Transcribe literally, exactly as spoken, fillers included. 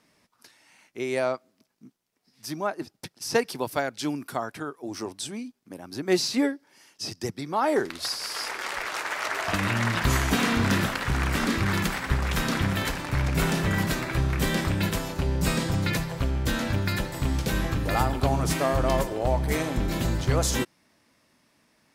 Et euh, dis-moi, celle qui va faire June Carter aujourd'hui, mesdames et messieurs, c'est Debbie Myers. Well, I'm gonna start out walking just